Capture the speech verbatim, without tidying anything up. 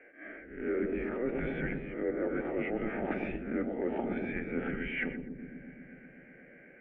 Le niveau de celui doit permettre aux gens de Forcy d'accroître ses attributions.